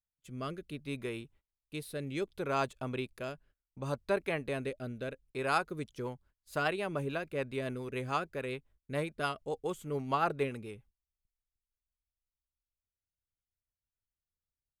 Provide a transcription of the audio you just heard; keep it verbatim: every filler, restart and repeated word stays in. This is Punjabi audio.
'ਚ ਮੰਗ ਕੀਤੀ ਗਈ ਕਿ ਸੰਯੁਕਤ ਰਾਜ ਅਮਰੀਕਾ ਬਹੱਤਰ ਘੰਟਿਆਂ ਦੇ ਅੰਦਰ ਇਰਾਕ ਵਿੱਚੋਂ ਸਾਰੀਆਂ ਮਹਿਲਾ ਕੈਦੀਆਂ ਨੂੰ ਰਿਹਾਅ ਕਰੇ ਨਹੀਂ ਤਾਂ ਉਹ ਉਸ ਨੂੰ ਮਾਰ ਦੇਣਗੇ।